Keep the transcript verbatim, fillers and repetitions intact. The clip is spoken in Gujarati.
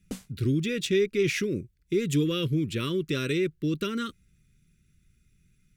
ધ્રુજે છે કે શું, એ જોવા હું જાઉં ત્યારે પોતાના